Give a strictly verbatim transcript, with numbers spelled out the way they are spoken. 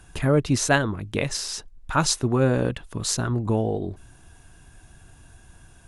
Carroty Sam, I guess. Pass the word for Sam Gall.